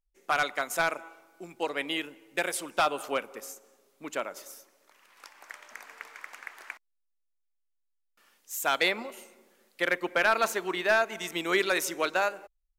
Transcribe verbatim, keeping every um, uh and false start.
para alcanzar un porvenir de resultados fuertes. Muchas gracias. Sabemos que recuperar la seguridad y disminuir la desigualdad